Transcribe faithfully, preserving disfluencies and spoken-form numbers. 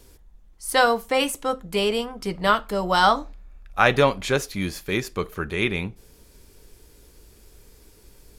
So Facebook dating did not go well? I don't just use Facebook for dating.